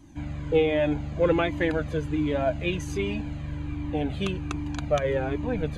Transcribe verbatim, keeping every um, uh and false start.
And one of my favorites is the uh, A C and Heat by, uh, I believe it's